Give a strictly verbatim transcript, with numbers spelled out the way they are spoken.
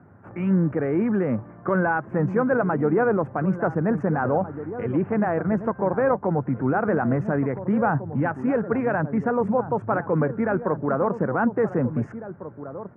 Increíble. Con la abstención de la mayoría de los panistas en el Senado, eligen a Ernesto Cordero como titular de la mesa directiva, y así el P R I garantiza los votos para convertir al procurador Cervantes en fiscal.